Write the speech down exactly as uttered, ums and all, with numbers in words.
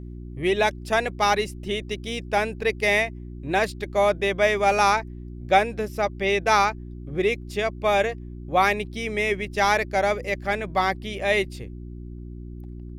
विलक्षण पारिस्थितिकी तन्त्रकेँ नष्ट कऽ देबयवला गन्धसफेदा वृक्षपर वानिकीमे विचार करब एखन बाँकी अछि।